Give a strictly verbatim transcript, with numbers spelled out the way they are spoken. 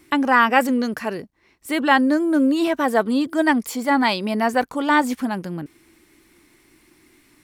आं रागा जोंनो ओंखारो जेब्ला नों नोंनि हेफाजाबनि गोनांथि जानाय मेनेजारखौ लाजि फोनांदोंमोन।